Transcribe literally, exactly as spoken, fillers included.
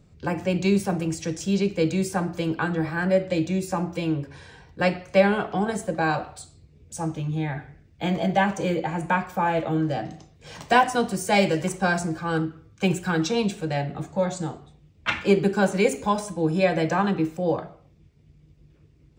like they do something strategic, they do something underhanded, they do something like they're not honest about something here. And, and that it has backfired on them. That's not to say that this person can't, things can't change for them. Of course not. It, because it is possible here, they've done it before.